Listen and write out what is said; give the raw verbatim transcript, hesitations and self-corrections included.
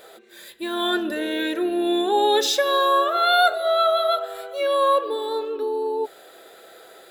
Yanderu